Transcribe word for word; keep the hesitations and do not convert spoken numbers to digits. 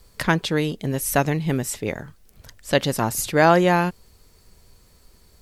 country in the Southern Hemisphere, such as Australia,